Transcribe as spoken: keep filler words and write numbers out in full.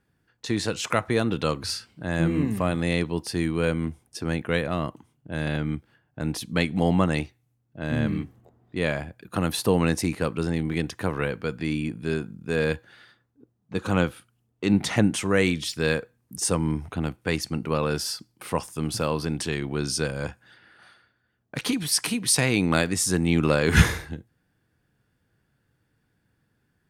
two such scrappy underdogs um, mm. finally able to um, to make great art um, and make more money. Um, mm. Yeah, kind of Storm in a Teacup doesn't even begin to cover it, but the the the the kind of intense rage that some kind of basement dwellers frothed themselves into was. Uh, I keep keep saying like this is a new low.